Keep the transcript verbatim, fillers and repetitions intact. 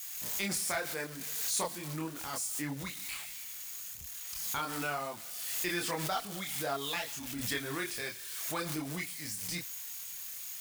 inside them something known as a wick. And uh, it is from that wick that light will be generated when the wick is deep